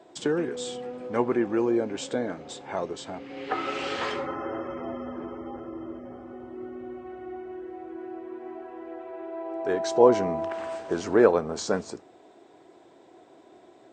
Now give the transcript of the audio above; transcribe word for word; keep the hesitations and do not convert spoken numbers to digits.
Mysterious. Nobody really understands how this happened. The explosion is real in the sense that